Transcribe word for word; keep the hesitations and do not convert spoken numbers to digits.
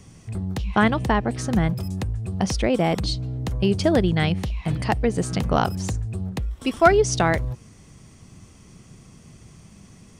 vinyl fabric cement, a straight edge, a utility knife, and cut-resistant gloves. Before you start,